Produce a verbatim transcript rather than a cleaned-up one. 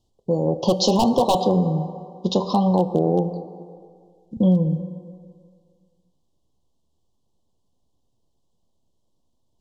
그 대출 한도가 좀 부족한 거고, 음.